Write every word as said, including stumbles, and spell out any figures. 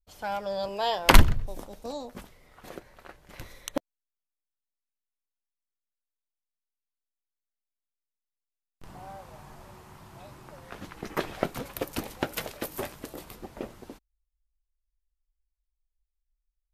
Saw me in there.